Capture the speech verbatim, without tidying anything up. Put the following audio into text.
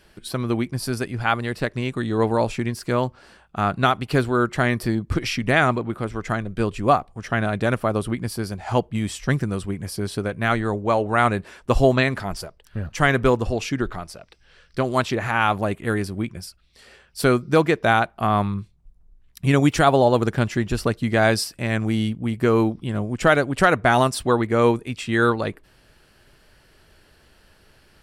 some of the weaknesses that you have in your technique or your overall shooting skill, uh, not because we're trying to push you down, but because we're trying to build you up. We're trying to identify those weaknesses and help you strengthen those weaknesses so that now you're a well-rounded, the whole man concept, yeah. trying to build the whole shooter concept. Don't want you to have like areas of weakness. So they'll get that. Um, you know, we travel all over the country just like you guys, and we we go, you know, we try to we try to balance where we go each year. Like